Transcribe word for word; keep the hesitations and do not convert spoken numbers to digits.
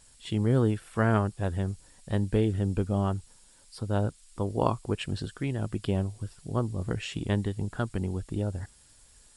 She merely frowned at him and bade him begone, so that the walk which Missus Greenow began with one lover she ended in company with the other.